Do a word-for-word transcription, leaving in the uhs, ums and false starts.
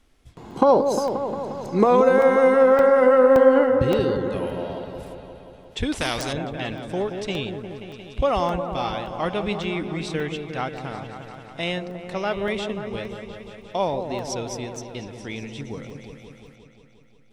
Pulse Motor Build Off twenty fourteen, put on by R W G Research dot com and collaboration with all the associates in the free energy world.